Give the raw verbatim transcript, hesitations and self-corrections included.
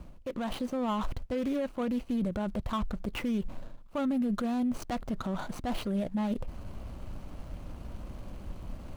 It rushes aloft thirty or forty feet above the top of the tree, forming a grand spectacle, especially at night.